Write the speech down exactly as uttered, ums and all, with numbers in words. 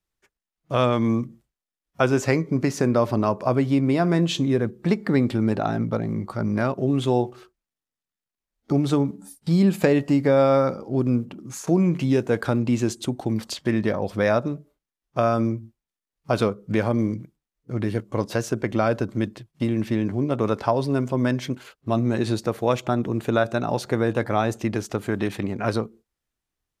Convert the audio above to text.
Ähm, also es hängt ein bisschen davon ab. Aber je mehr Menschen ihre Blickwinkel mit einbringen können, ja, umso, umso vielfältiger und fundierter kann dieses Zukunftsbild ja auch werden. Ähm, also wir haben, oder ich habe Prozesse begleitet mit vielen, vielen hundert oder tausenden von Menschen. Manchmal ist es der Vorstand und vielleicht ein ausgewählter Kreis, die das dafür definieren. Also